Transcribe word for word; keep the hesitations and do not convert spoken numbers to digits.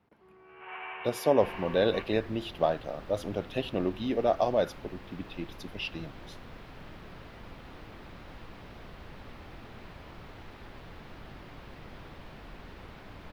Das Solow-Modell erklärt nicht weiter, was unter Technologie oder Arbeitsproduktivität zu verstehen ist.